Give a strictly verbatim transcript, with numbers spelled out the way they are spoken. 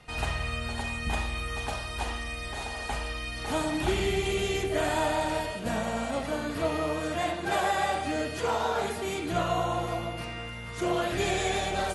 Come ye that love the Lord, and let your joys be known. Join in